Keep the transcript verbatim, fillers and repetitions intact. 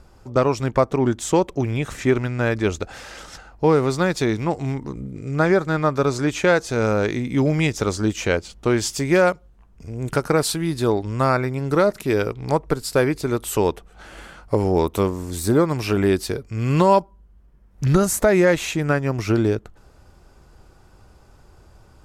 Дорожный патруль ЦОД, у них фирменная одежда. Ой, вы знаете, ну, наверное, надо различать э, и, и уметь различать. То есть я как раз видел на Ленинградке вот представителя ЦОД, вот, в зеленом жилете, но настоящий на нем жилет.